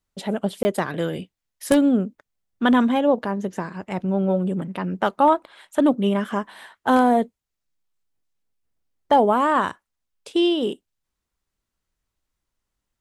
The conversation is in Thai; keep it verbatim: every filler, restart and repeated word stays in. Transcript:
ใช้แบบออสเตรเลียจ๋าเลย ซึ่งมันทำให้ระบบการศึกษาแอบงงๆอยู่เหมือนกัน แต่ก็สนุกดีนะคะ เอ่อ แต่ว่าที่